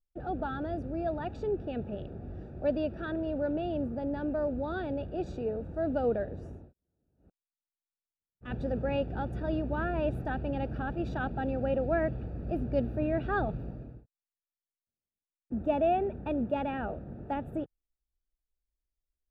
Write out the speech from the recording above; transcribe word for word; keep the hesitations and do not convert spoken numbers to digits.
Obama's re-election campaign, where the economy remains the number one issue for voters. After the break, I'll tell you why stopping at a coffee shop on your way to work is good for your health. Get in and get out. That's the